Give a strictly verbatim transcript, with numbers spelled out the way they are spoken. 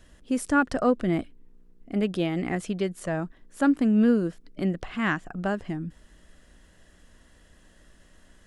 He stopped to open it, and again, as he did so, something moved in the path above him.